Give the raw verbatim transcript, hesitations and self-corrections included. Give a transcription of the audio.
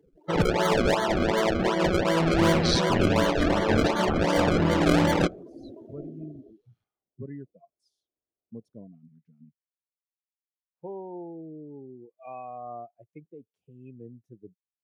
What do you? What are your thoughts? What's going on here, Johnny? Oh, uh, I think they came into the